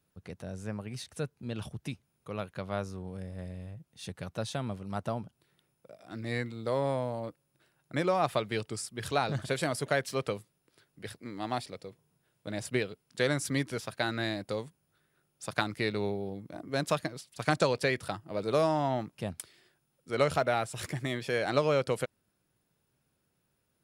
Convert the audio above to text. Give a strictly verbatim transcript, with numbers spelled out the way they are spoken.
בקטע הזה מרגיש קצת מלאכותי, כל ההרכבה הזו שקרתה שם, אבל מה אתה אומר? אני לא... אני לא אף על וירטוס בכלל. אני חושב שהם עשו קיץ לא טוב. ממש לא טוב. ואני אסביר. ג'יילן סמית זה שחקן טוב. שחקן כאילו... שחקן שאתה רוצה איתך, אבל זה לא... כן. זה לא אחד השחקנים ש... אני לא רואה אותו...